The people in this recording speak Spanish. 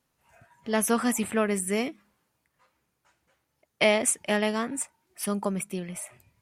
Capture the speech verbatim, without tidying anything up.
Las hojas y flores de "S. elegans" son comestibles.